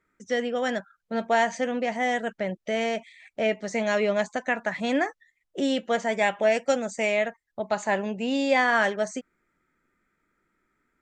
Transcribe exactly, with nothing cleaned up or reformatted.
Yo digo, bueno, uno puede hacer un viaje de repente, eh, pues en avión hasta Cartagena y pues allá puede conocer o pasar un día, algo así.